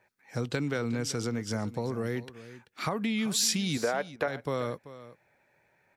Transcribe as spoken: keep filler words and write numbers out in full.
health and wellness as an example, right? How do you see that type of